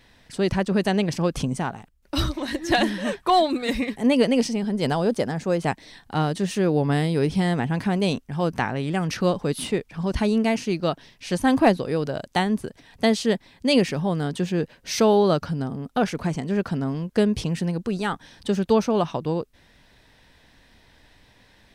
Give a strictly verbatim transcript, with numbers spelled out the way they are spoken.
所以他就会在那个时候停下来。完全共鸣。那个那个事情很简单，我就简单说一下。呃，就是我们有一天晚上看完电影，然后打了一辆车回去，然后它应该是一个十三块左右的单子，但是那个时候呢，就是收了可能二十块钱，就是可能跟平时那个不一样，就是多收了好多。